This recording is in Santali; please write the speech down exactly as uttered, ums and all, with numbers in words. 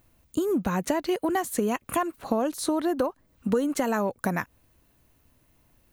ᱤᱧ ᱵᱟᱡᱟᱨ ᱨᱮ ᱚᱱᱟ ᱥᱮᱭᱟᱜ ᱠᱟᱱ ᱯᱷᱚᱞ ᱥᱳᱨ ᱨᱮᱫᱚ ᱵᱟᱹᱧ ᱪᱟᱞᱟᱣᱚᱜ ᱠᱟᱱᱟ ᱾